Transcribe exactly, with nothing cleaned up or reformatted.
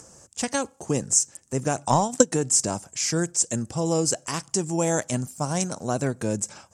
Check out Quince. They've got all the good stuff, shirts and polos, activewear, and fine leather goods,